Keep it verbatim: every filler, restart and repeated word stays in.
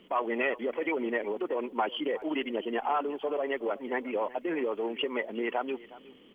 ပါဝင်တဲ့ဒီအဖွဲ့ချုပ်အနေနဲ့ဟိုတော်တော်မှရှိတဲ့ဥပဒေပညာရှင်တွေအားလုံးစောစောပိုင်းနဲ့ကညှိနှိုင်းပြီးတော့အသင့်လျော်ဆုံးဖြစ်မဲ့အနေအထားမျိုး